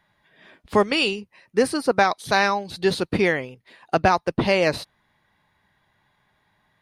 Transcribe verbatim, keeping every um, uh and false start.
For me, this is about sounds disappearing, about the past.